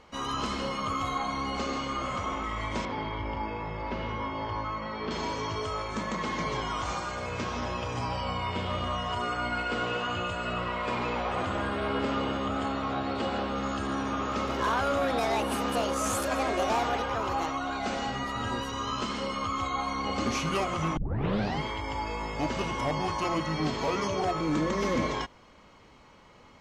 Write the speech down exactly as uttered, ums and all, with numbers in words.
너 계속 다 모였잖아 지금. 빨리 오라고.